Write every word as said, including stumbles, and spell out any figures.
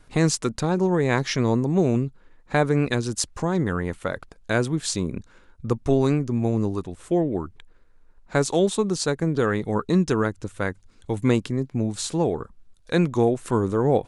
hence the tidal reaction on the Moon having as its primary effect, as we've seen, the pulling the Moon a little forward, has also the secondary or indirect effect of making it move slower and go further off.